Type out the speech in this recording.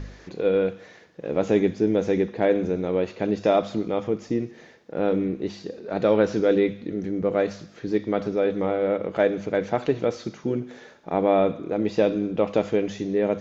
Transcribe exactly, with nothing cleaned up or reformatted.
Äh, was ergibt Sinn, was ergibt keinen Sinn, aber ich kann dich da absolut nachvollziehen. Ähm, ich hatte auch erst überlegt, im, im Bereich Physik, Mathe, sage ich mal, rein, rein fachlich was zu tun, aber habe mich ja dann doch dafür entschieden, Lehrer